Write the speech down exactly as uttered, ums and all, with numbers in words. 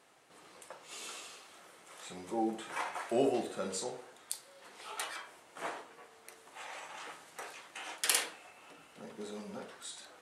some gold oval tinsel. That goes on next.